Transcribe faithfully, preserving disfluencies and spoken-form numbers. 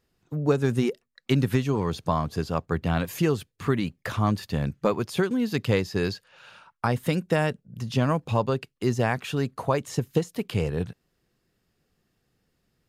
Whether the individual response is up or down, it feels pretty constant. But what certainly is the case is I think that the general public is actually quite sophisticated